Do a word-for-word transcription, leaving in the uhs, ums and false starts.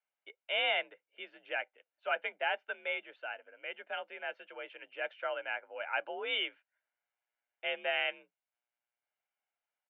and he's ejected. So I think that's the major side of it. A major penalty in that situation ejects Charlie McAvoy, I believe, and then